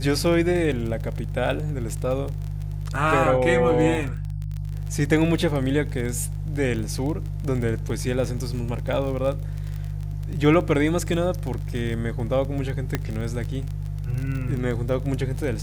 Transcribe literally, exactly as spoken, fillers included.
Yo soy de la capital del estado. Ah, pero ok, muy bien. Sí, tengo mucha familia que es del sur, donde pues sí el acento es muy marcado, ¿verdad? Yo lo perdí más que nada porque me juntaba con mucha gente que no es de aquí. Mm. Y me juntaba con mucha gente del